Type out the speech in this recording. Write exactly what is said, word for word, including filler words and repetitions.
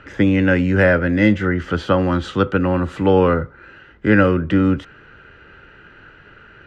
thing you know, you have an injury for someone slipping on the floor, you know, due to